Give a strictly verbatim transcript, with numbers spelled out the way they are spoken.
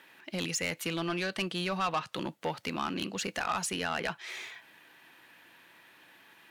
Eli se, että silloin on jotenkin jo havahtunut pohtimaan niin kuin sitä asiaa ja